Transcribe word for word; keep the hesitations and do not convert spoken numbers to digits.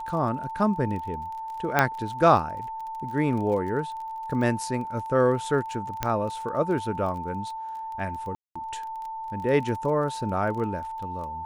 Khan accompanied him to act as guide. The green warriors, commencing a thorough search of the palace for other Zodongans and for loot. Mendeja, Thoris, and I were left alone.